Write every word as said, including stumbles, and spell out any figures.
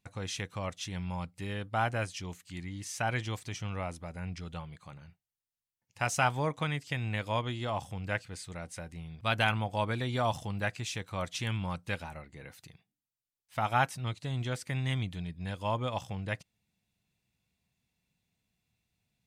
های شکارچی ماده بعد از جفتگیری سر جفتشون رو از بدن جدا میکنن. تصور کنید که نقاب یه آخوندک به صورت زدین و در مقابل یه آخوندک شکارچی ماده قرار گرفتین. فقط نکته اینجاست که نمیدونید نقاب آخوندک